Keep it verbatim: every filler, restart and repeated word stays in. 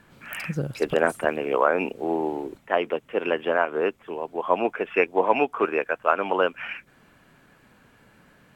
کە جەنابتان لەوێوان و تایبەتتر لە جەنابێت و بۆ هەموو کەسێک بۆ هەموو کوردێک ئەتوانم بڵێم